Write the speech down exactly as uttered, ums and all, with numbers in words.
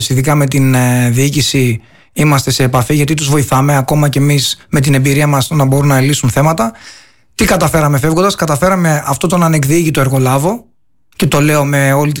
ειδικά με την ε, διοίκηση είμαστε σε επαφή, γιατί τους βοηθάμε ακόμα και εμείς με την εμπειρία μας να μπορούν να λύσουν θέματα. Τι καταφέραμε φεύγοντας? Καταφέραμε αυτό τον ανεκδίκητο εργολάβο, και το λέω με όλη,